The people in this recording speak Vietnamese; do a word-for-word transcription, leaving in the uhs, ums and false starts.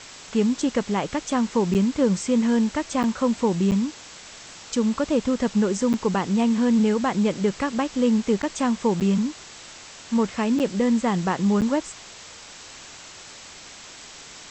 Kiếm truy cập lại các trang phổ biến thường xuyên hơn các trang không phổ biến. Chúng có thể thu thập nội dung của bạn nhanh hơn nếu bạn nhận được các backlink từ các trang phổ biến. Một khái niệm đơn giản, bạn muốn website